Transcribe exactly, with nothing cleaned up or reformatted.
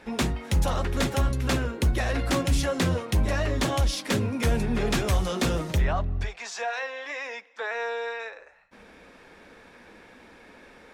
Tatlı tatlı gel konuşalım, gel de aşkın gönlünü alalım. Yap bir güzellik be.